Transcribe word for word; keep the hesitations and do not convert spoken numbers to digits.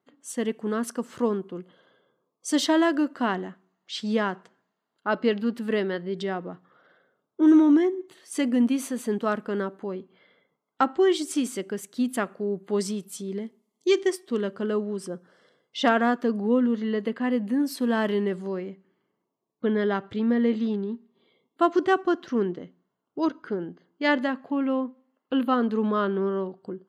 să recunoască frontul, să-și aleagă calea și iată, a pierdut vremea degeaba. Un moment se gândi să se întoarcă înapoi, apoi își zise că schița cu pozițiile e destulă călăuză și arată golurile de care dânsul are nevoie. Până la primele linii va putea pătrunde, oricând, iar de acolo îl va îndruma norocul.